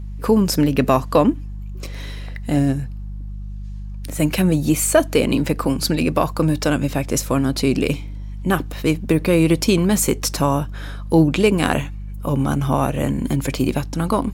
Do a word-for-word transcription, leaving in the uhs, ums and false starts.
kon som ligger bakom. Eh, sen kan vi gissa att det är en infektion som ligger bakom utan att vi faktiskt får någon tydlig napp. Vi brukar ju rutinmässigt ta odlingar om man har en, en för tidig vattenavgång.